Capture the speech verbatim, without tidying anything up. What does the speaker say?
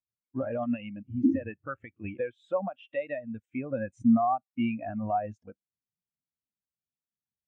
Right on, Naeem. He said it perfectly. There's so much data in the field and it's not being analyzed with